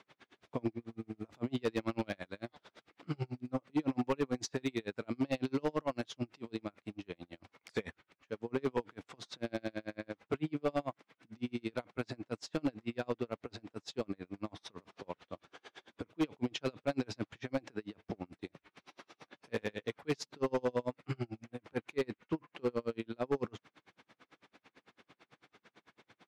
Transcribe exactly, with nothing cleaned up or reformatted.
con la famiglia di Emanuele, no, io non volevo inserire tra me e loro nessun tipo di marchingegno. Sì. Cioè volevo che fosse privo di rappresentazione, di autorappresentazione il nostro rapporto. Per cui ho cominciato a prendere semplicemente degli appunti. Eh, e questo perché tutto il lavoro